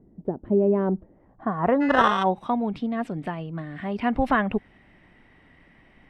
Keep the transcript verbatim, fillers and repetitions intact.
จะพยายามหาเรื่องราวข้อมูลที่น่าสนใจมาให้ท่านผู้ฟังทุก